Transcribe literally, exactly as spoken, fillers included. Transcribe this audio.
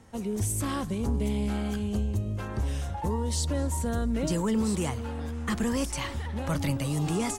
Olhos sabem bem, os pensamentos. Llegó el Mundial. Aprovecha. Por treinta y un días,